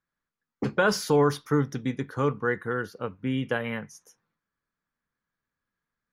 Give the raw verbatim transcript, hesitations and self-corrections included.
The best source proved to be the codebreakers of B. Dienst.